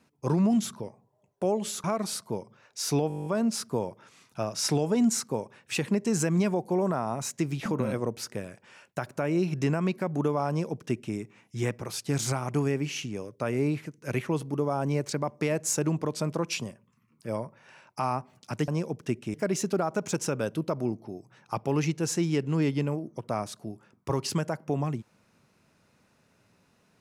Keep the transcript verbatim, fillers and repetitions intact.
Rumunsko, Polsko, Bulharsko, Slovensko, Slovinsko, všechny ty země okolo nás, ty východoevropské, tak ta jejich dynamika budování optiky je prostě řádově vyšší. Jo? Ta jejich rychlost budování je třeba pět až sedm procent ročně. Jo? A, a teď ani optiky. Když si to dáte před sebe, tu tabulku, a položíte si jednu jedinou otázku, proč jsme tak pomalí?